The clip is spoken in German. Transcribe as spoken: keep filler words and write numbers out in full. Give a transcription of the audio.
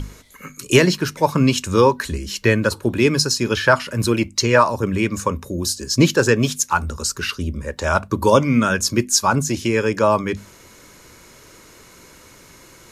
Ehrlich gesprochen nicht wirklich, denn das Problem ist, dass die Recherche ein Solitär auch im Leben von Proust ist. Nicht, dass er nichts anderes geschrieben hätte. Er hat begonnen als Mitzwanzigjähriger mit